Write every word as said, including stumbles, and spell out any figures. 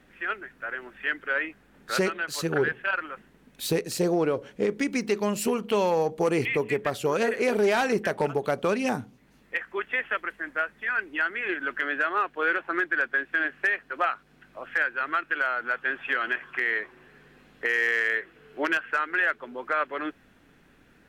Estaremos siempre ahí, tratando Se, de fortalecerlos. Se, seguro. Eh, Pipi, te consulto por esto sí, que sí, pasó. ¿Es, ¿Es real esta convocatoria? Escuché esa presentación y a mí lo que me llamaba poderosamente la atención es esto, va, o sea, llamarte la, la atención es que eh, una asamblea convocada por un